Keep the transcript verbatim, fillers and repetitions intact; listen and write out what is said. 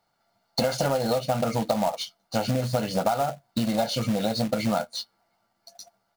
Tres treballadors van resultar morts, tres mil ferits de bala i diversos milers empresonats.